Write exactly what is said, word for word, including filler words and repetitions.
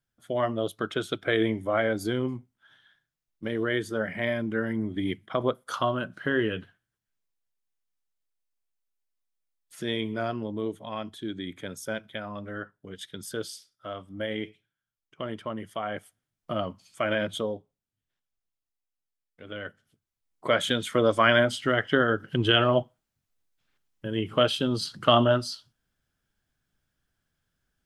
forum, those participating via Zoom may raise their hand during the public comment period. Seeing none, we'll move on to the consent calendar, which consists of May twenty twenty-five uh, financial. Are there questions for the finance director or in general? Any questions, comments?